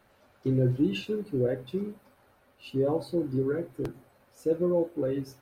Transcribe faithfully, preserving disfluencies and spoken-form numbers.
In addition to acting, she also directed several plays.